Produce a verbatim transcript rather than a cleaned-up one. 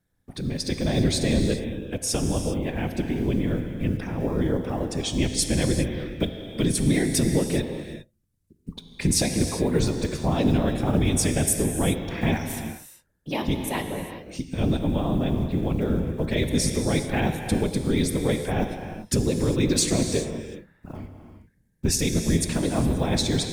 optimistic, and I understand that at some level you have to be when you're in power or you're a politician. You have to spin everything. But but it's weird to look at consecutive quarters of decline in our economy and say that's the right path. Yeah, he, exactly. He, and then, well, and then you wonder, okay, if this is the right path, to what degree is the right path deliberately destructive? Um, the statement reads, coming off of last year's